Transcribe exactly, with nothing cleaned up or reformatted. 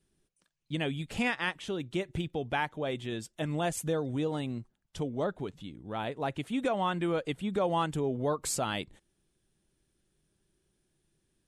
you know, you can't actually get people back wages unless they're willing to work with you, right? Like if you go onto a if you go onto a work site